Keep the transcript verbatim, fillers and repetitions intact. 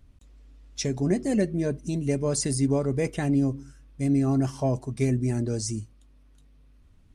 چگونه دلت میاد این لباس زیبا رو بکنی و به میان خاک و گل بیاندازی؟